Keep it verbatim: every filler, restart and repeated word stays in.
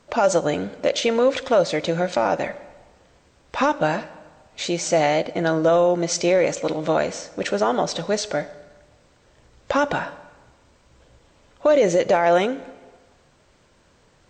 puzzling that she moved closer to her father. "Papa," she said in a low, mysterious little voice, which was almost a whisper. "Papa." "What is it, darling?"